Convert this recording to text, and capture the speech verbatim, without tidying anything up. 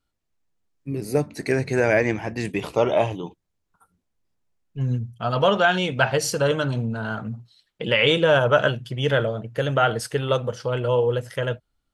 بالظبط كده كده، يعني محدش بيختار اهله. مم. انا برضه يعني بحس دايما ان العيله بقى الكبيره، لو هنتكلم بقى على السكيل الاكبر شويه اللي هو ولاد خالك